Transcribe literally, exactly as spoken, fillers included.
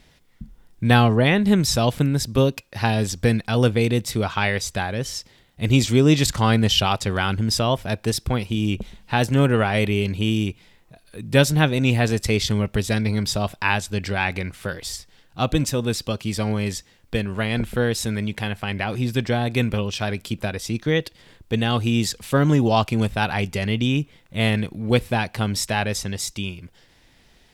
Now, Rand himself in this book has been elevated to a higher status, and he's really just calling the shots around himself. At this point, he has notoriety, and he doesn't have any hesitation with presenting himself as the dragon first. Up until this book, he's always been Rand first, and then you kind of find out he's the dragon, but he'll try to keep that a secret. But now he's firmly walking with that identity, and with that comes status and esteem.